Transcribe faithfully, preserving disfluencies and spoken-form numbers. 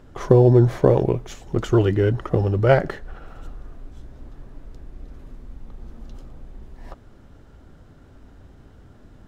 Chrome in front looks looks really good. Chrome in the back.